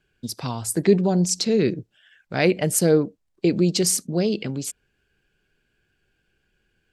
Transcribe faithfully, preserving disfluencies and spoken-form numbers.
pass, the good ones too, right? And so it, we just wait and we